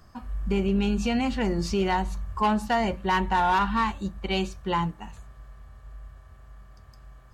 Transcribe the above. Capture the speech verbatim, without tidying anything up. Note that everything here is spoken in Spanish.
de dimensiones reducidas, consta de planta baja y tres plantas.